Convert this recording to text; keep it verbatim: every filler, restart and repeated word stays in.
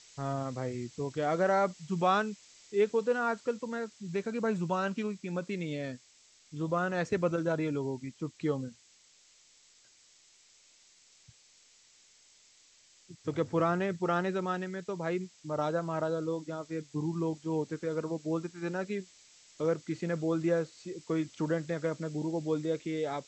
हाँ भाई, तो क्या अगर आप जुबान, एक होते ना आजकल तो मैं देखा कि भाई जुबान की कोई कीमत ही नहीं है। जुबान ऐसे बदल जा रही है लोगों की चुटकियों में। तो क्या पुराने पुराने जमाने में तो भाई राजा महाराजा लोग या फिर गुरु लोग जो होते थे, अगर वो बोल देते थे ना कि अगर किसी ने बोल दिया, कोई स्टूडेंट ने अगर अपने गुरु को बोल दिया कि आप